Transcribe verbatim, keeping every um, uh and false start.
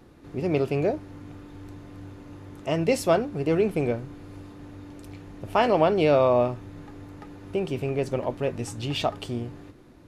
with a middle finger, and this one with your ring finger. The final one, your pinky finger is going to operate this G sharp key.